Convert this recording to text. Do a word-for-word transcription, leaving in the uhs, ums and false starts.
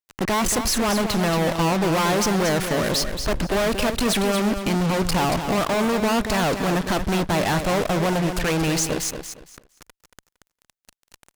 The gossips wanted to know all the whys and wherefores, but the boy kept his room in the hotel, or only walked out when accompanied by Ethel or one of the three nieces.